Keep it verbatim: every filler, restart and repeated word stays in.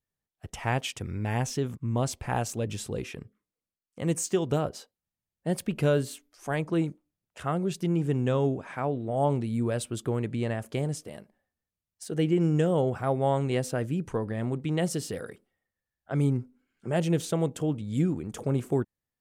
attached to massive must-pass legislation. And it still does. That's because, frankly, Congress didn't even know how long the U S was going to be in Afghanistan. So they didn't know how long the S I V program would be necessary. I mean, imagine if someone told you in twenty fourteen